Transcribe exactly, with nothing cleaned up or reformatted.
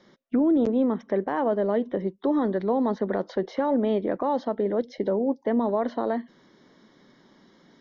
Juuni viimastel päevadel aitasid tuhanded loomasõbrad sotsiaalmeedia kaasabil otsida uut ema Varsale.